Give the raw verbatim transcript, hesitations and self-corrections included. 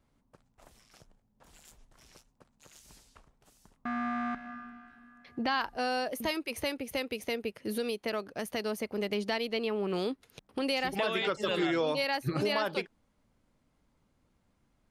Da, uh, stai un pic, stai un pic, stai un pic, stai un pic. Zumi, te rog, stai două secunde. Deci Dani Deni e unu. Unde era? Cum adică să fiu eu? Unde era? Unde era?